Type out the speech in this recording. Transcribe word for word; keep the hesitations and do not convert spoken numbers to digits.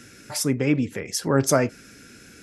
Babyface, where it's like,